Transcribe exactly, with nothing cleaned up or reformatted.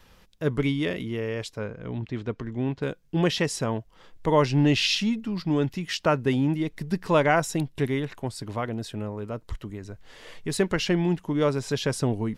abria, e é este o motivo da pergunta, uma exceção para os nascidos no antigo Estado da Índia que declarassem querer conservar a nacionalidade portuguesa. Eu sempre achei muito curiosa essa exceção, Rui.